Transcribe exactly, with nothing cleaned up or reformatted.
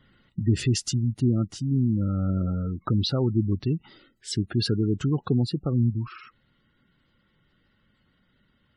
des festivités intimes euh, comme ça au débeauté, c'est que ça devait toujours commencer par une douche.